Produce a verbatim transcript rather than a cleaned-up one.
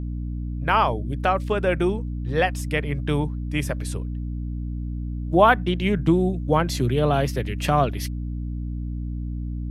Now, without further ado, let's get into this episode. What did you do once you realized that your child is